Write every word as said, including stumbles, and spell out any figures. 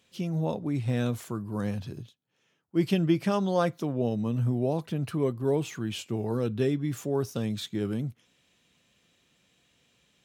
taking what we have for granted. We can become like the woman who walked into a grocery store a day before Thanksgiving